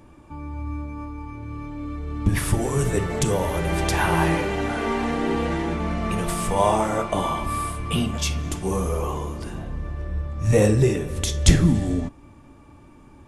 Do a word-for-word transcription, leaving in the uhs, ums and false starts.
Before the dawn of time, in a far-off, ancient world, there lived two